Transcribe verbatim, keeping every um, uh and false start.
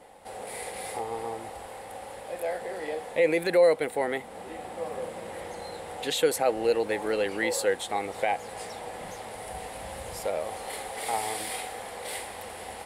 Um, hey there, here he is. Hey, leave the door open for me. Leave the door open. Just shows how little they've really researched on the fact. So, um,